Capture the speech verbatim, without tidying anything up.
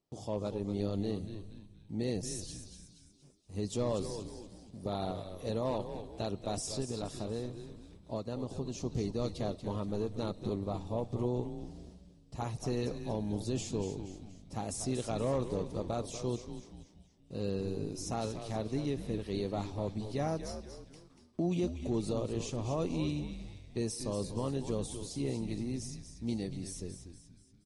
خاورمیانه، مصر، حجاز و عراق در بصره بالاخره آدم خودش رو پیدا کرد. محمد ابن عبدالوهاب رو تحت آموزش و تأثیر قرار داد و بعد شد سرکرده فرقه وهابیت. او یک گزارش هایی به سازمان جاسوسی انگلیس می نویسه